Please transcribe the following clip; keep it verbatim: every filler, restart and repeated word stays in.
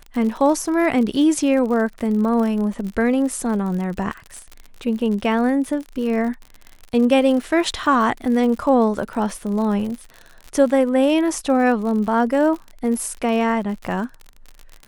and wholesomer and easier work than mowing with a burning sun on their backs, drinking gallons of beer, and getting first hot and then cold across the loins, till they lay in a store of lumbago and sciatica,